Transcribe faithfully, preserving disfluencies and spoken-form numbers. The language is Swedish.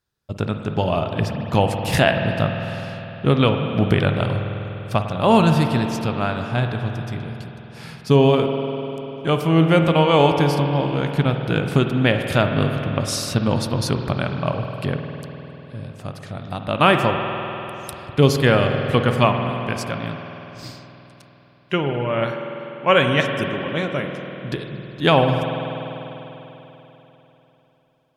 Att den inte bara gav kräm, utan jag låg mobilen där och fattade, åh, den fick jag lite ström. Nej, det här det var inte tillräckligt. Så jag får väl vänta några år tills de har kunnat få ut mer kräm ur de där små, små solpanelerna och för att kunna ladda en iPhone. Då ska jag plocka fram väskan igen. Då var den jättedålig helt enkelt. Det, ja.